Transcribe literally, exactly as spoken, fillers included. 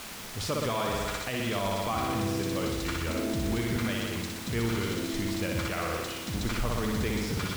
What's up guys, A D R back in the Simbo studio. We're making Feel Good two-step garage. We'll be covering things such as